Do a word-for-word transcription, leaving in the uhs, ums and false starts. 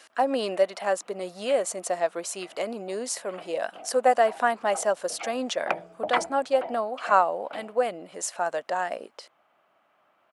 I mean that it has been a year since I have received any news from here, so that I find myself a stranger, who does not yet know how and when his father died.